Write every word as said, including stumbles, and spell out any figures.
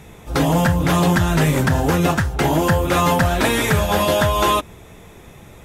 مولا علي مولا مولا